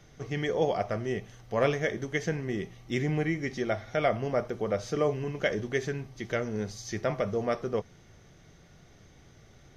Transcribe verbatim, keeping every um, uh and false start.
himi oh atami poraleha education mi irimuri gecila hala mu mate koda selong mun ka education cikang sitam pada mate do